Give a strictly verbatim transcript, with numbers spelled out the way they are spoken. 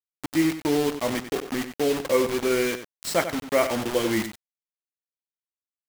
G chord, and we put we thumb over the second fret on the low E